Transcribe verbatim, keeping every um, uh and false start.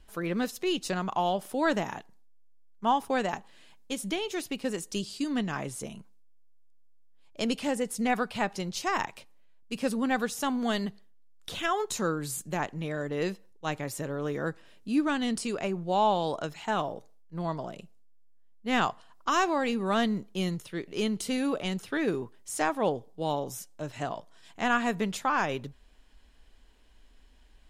freedom of speech, and I'm all for that. I'm all for that. It's dangerous because it's dehumanizing and because it's never kept in check. Because whenever someone counters that narrative, like I said earlier, you run into a wall of hell normally. Now, I've already run in through, into and through several walls of hell, and I have been tried